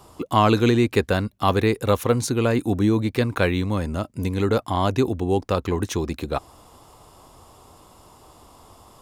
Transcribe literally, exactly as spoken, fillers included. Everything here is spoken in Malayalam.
ആളുകളിലേക്കെത്താൻ അവരെ റഫറൻസുകളായി ഉപയോഗിക്കാൻ കഴിയുമോ എന്ന് നിങ്ങളുടെ ആദ്യ ഉപഭോക്താക്കളോട് ചോദിക്കുക.